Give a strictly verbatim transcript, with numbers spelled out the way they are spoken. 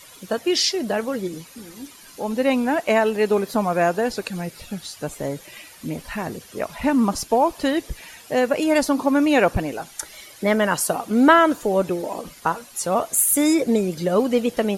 Att vi skyddar vår hy. Mm. Om det regnar eller är dåligt sommarväder så kan man ju trösta sig med ett härligt ja, hemmaspa typ. Eh, vad är det som kommer mer då, Pernilla? Nej men alltså, man får då alltså C-Miglow, det är vitamin